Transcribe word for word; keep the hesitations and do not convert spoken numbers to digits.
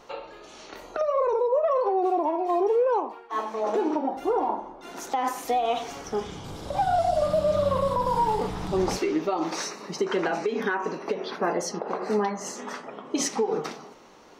Está certo. Vamos, filho, vamos. A gente tem que andar bem rápido porque aqui parece um pouco mais escuro.